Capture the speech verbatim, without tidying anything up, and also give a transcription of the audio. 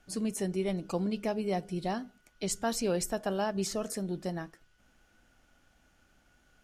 Kontsumitzen diren komunikabideak dira espazio estatala bisortzen dutenak.